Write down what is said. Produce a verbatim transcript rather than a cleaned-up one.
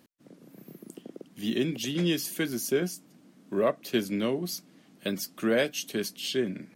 The ingenious physicist rubbed his nose and scratched his chin.